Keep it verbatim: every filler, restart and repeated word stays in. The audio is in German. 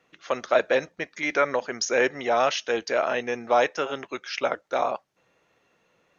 Von drei Bandmitgliedern noch im selben Jahr stellte er einen weiteren Rückschlag dar.